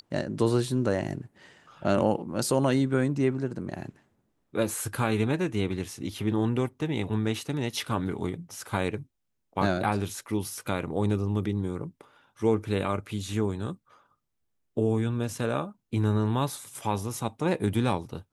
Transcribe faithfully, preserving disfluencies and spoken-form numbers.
Yani dozajını da yani. Yani o mesela ona iyi bir oyun diyebilirdim yani. Ve Skyrim'e de diyebilirsin. iki bin on dörtte mi on beşte mi ne çıkan bir oyun Skyrim. Bak Evet. Elder Scrolls Skyrim oynadın mı bilmiyorum. Roleplay R P G oyunu. O oyun mesela inanılmaz fazla sattı ve ödül aldı.